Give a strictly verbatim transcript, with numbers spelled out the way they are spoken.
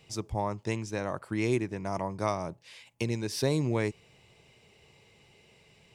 upon things that are created and not on God. And in the same way,